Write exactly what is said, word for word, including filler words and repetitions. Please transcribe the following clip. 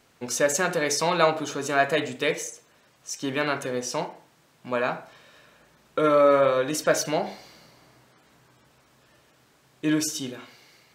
Donc c'est assez intéressant. Là, on peut choisir la taille du texte, ce qui est bien intéressant. Voilà. Euh, l'espacement et le style.